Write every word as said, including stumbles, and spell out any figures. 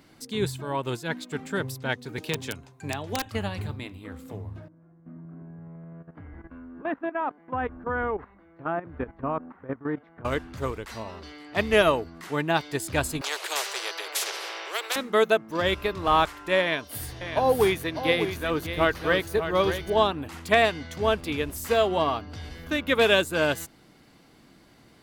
Excuse for all those extra trips back to the kitchen. Now what did I come in here for? Listen up, flight crew! Time to talk beverage cart protocol. And no, we're not discussing your coffee addiction. Remember the break and lock dance. dance. Always engage Always those engage cart those breaks cart at rows breaks. one, ten, twenty, and so on. Think of it as a